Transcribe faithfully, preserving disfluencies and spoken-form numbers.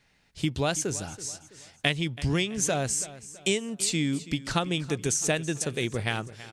He blesses us, and he brings us into becoming the descendants of Abraham